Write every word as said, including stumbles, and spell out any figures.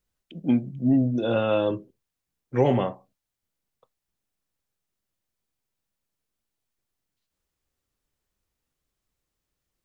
M- e, Roma.